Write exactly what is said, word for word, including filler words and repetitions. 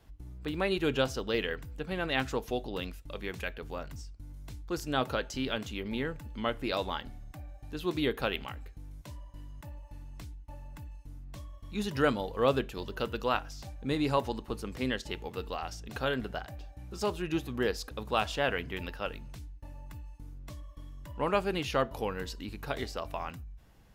but you might need to adjust it later, depending on the actual focal length of your objective lens. Place the now cut T onto your mirror and mark the outline. This will be your cutting mark. Use a Dremel or other tool to cut the glass. It may be helpful to put some painter's tape over the glass and cut into that. This helps reduce the risk of glass shattering during the cutting. Round off any sharp corners that you could cut yourself on,